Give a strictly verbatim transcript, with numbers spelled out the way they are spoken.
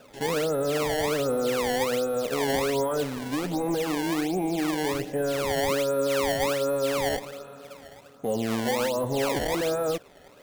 يعذب من يشاء والله على